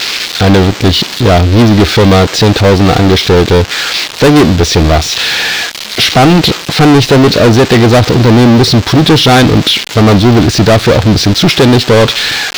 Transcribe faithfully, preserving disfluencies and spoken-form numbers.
eine wirklich ja, riesige Firma, zehntausende Angestellte, da geht ein bisschen was. Spannend fand ich damit, also sie hat ja gesagt, Unternehmen müssen politisch sein und wenn man so will, ist sie dafür auch ein bisschen zuständig dort.